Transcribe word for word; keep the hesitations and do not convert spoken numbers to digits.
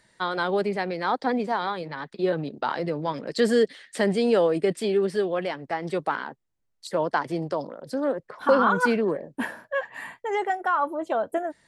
然后拿过第三名，然后团体赛好像也拿第二名吧，有点忘了。就是曾经有一个记录是我两杆就把球打进洞了，就是辉煌记录哎。那就跟高尔夫球真的